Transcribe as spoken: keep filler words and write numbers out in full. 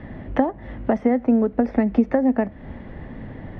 Va ser detingut pels franquistes a Cartagena.